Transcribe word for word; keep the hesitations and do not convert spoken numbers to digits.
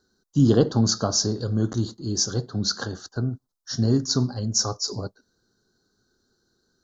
Die Rettungsgasse ermöglicht es Rettungskräften schnell zum Einsatzort.